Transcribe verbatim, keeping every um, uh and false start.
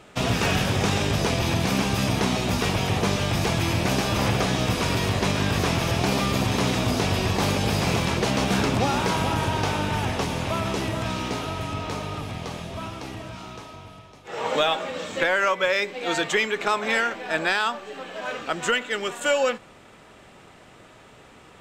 Well, Peridot Bay, it was a dream to come here, and now I'm drinking with Phil and